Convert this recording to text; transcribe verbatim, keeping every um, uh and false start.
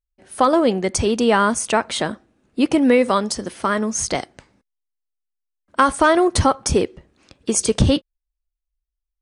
Following the T D R structure, you can move on to the final step. Our final top tip is to keep